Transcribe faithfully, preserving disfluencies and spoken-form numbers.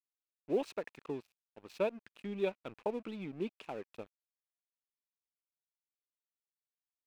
wore spectacles of a certain peculiar and probably unique character.